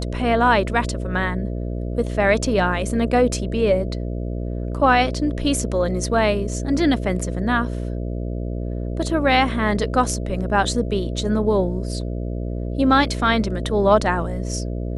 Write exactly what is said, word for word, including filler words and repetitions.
pale-eyed rat of a man, with ferrety eyes and a goatee beard, quiet and peaceable in his ways, and inoffensive enough, but a rare hand at gossiping about the beach and the walls. You might find him at all odd hours,